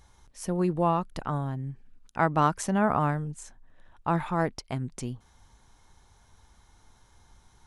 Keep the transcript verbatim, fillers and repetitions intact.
So we walked on, our box in our arms, our heart empty.